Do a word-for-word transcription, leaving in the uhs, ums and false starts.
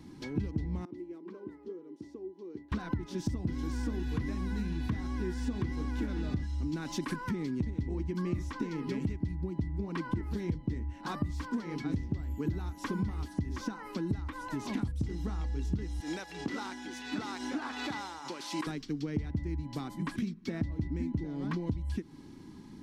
Look, mommy, I'm no good, I'm so hood. Clap at your soldiers, sober, then leave after it's over. Killer, I'm not your companion or your man standing. Hit me when you wanna get rammed in. I be scrambling with lots of mobsters, shot for lobsters, cops and robbers. Listen, every block is block, block. But she like the way I diddy bop. You peep that? Mink on Maury Kid.